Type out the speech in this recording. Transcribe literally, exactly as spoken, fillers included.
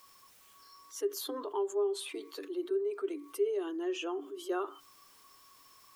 Cette sonde envoie ensuite les données collectées à un agent via